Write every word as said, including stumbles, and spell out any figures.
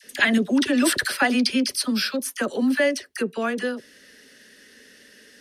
eine gute Luftqualität zum Schutz der Umwelt, Gebäude